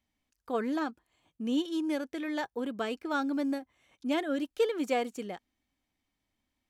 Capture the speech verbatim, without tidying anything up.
കൊള്ളാം! നീ ഈ നിറത്തിലുള്ള ഒരു ബൈക്ക് വാങ്ങുമെന്ന് ഞാൻ ഒരിക്കലും വിചാരിച്ചില്ല.